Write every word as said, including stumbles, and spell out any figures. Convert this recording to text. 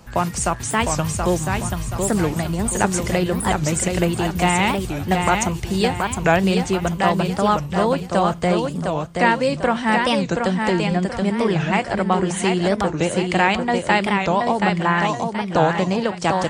ព័ន្ធផ្សព្វផ្សាយសង្គមសំឡេងអ្នកនាងស្ដាប់សេចក្តីលំអិតនៃសេចក្តីរាយការណ៍និងបទសម្ភាសន៍ដែលមានជាបន្តបន្ទាប់ដូចតទៅការវាយប្រហារទាំងទទឹងទិសនិងគ្មានមូលហេតុរបស់រុស្ស៊ីលើប្រទេសអ៊ុយក្រែននៅតែបន្តអូសបន្លាយតទៅនេះលោកចាប់ច